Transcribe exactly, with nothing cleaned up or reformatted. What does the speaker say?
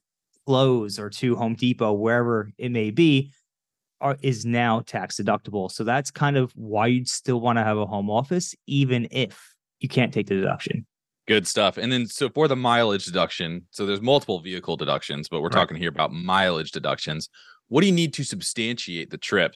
Lowe's or to Home Depot, wherever it may be, are, is now tax deductible. So that's kind of why you'd still want to have a home office, even if you can't take the deduction. Good stuff. And then so for the mileage deduction, so there's multiple vehicle deductions, but we're right. talking here about mileage deductions. What do you need to substantiate the trip